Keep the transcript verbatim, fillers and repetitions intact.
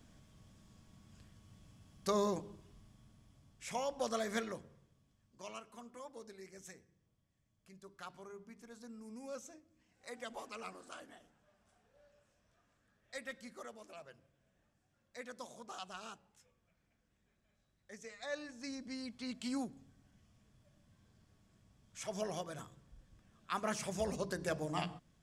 তো সব বদলাই ফেললো, গলার কণ্ঠও বদলে গেছে, কিন্তু কাপড়ের ভিতরে যে নুনু আছে এটা বদলানো যায় না। এটা কি করে বদলাবেন? এটা তো খোদা আদাত। এই যে এল জি বি টি কিউ সফল হবে না, আমরা সফল হতে দেব না।